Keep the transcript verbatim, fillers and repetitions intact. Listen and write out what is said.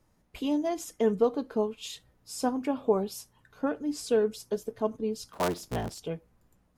Pianist and vocal coach Sandra Horst currently serves as the company's chorus master.